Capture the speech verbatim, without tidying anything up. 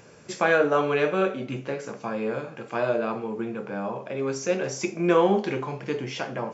This fire alarm, whenever it detects a fire, the fire alarm will ring the bell and it will send a signal to the computer to shut down.